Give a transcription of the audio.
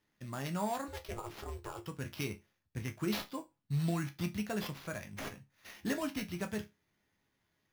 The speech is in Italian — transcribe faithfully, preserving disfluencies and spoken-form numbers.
ma enorme che va affrontato. Perché? Perché questo moltiplica le sofferenze. Le moltiplica per